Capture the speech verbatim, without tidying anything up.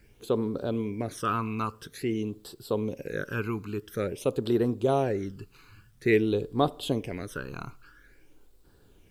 Som en massa annat fint som är roligt för. Så att det blir en guide till matchen kan man säga.